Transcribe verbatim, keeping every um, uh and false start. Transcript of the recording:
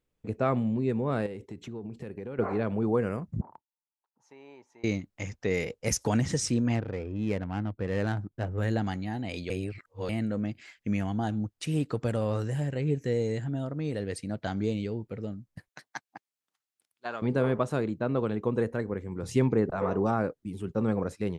que estaba muy de moda este chico míster Queroro, que era muy bueno, ¿no? Sí, sí, este, es con ese sí me reí, hermano, pero eran las, las dos de la mañana y yo ahí riéndome, y mi mamá, muy chico, pero deja de reírte, déjame dormir, el vecino también, y yo, "Uy, perdón". Claro, a mí también me pasa gritando con el Counter Strike, por ejemplo, siempre a madrugada insultándome con brasileño.